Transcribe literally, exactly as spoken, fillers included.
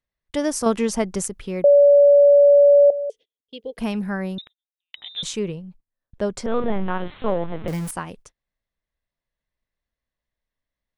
After the soldiers had disappeared, people came hurrying, shooting, though till then not a soul had been in sight.